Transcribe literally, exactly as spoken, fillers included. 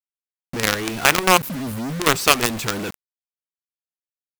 Mary, I don't know if it was you or some intern that